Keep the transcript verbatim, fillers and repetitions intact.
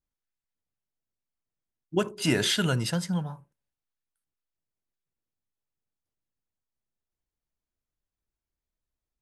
我解释了，你相信了吗？